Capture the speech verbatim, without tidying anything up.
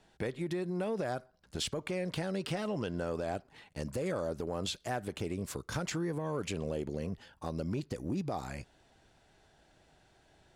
Bet you didn't know that. The Spokane County cattlemen know that, and they are the ones advocating for country of origin labeling on the meat that we buy.